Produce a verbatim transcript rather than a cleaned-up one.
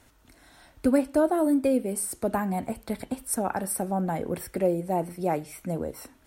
Dywedodd Alun Davies bod angen edrych eto ar y safonau wrth greu ddeddf iaith newydd.